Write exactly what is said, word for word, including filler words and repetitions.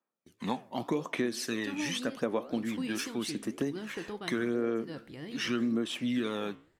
Non, encore que c'est juste après avoir conduit deux chevaux cet été que je me suis, heu,